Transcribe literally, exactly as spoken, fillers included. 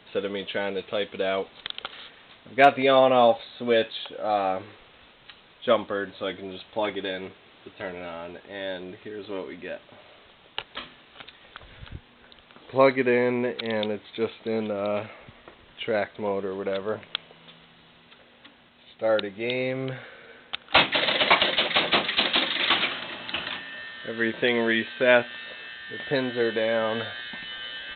instead of me trying to type it out. I've got the on-off switch uh, jumpered, so I can just plug it in to turn it on, and here's what we get. Plug it in, and it's just in uh, track mode or whatever. Start a game. Everything resets. The pins are down.